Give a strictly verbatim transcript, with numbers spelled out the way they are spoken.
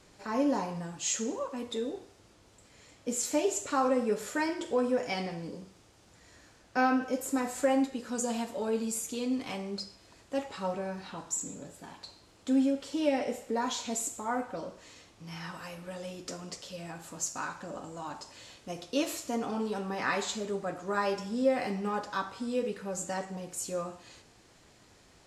Eyeliner. Sure, I do. Is face powder your friend or your enemy? Um, it's my friend because I have oily skin and that powder helps me with that. Do you care if blush has sparkle? No, I really don't care for sparkle a lot. Like if, then only on my eyeshadow, but right here and not up here, because that makes your